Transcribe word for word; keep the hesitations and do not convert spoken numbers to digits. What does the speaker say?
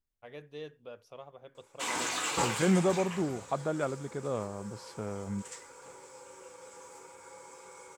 الحاجات ديت بقى بصراحة بحب اتفرج عليها كل الفيلم ده برضو حد قال لي عليه قبل كده، بس